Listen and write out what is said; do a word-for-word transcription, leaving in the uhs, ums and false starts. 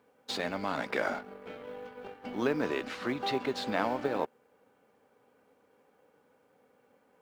Santa Monica. Limited free tickets now available.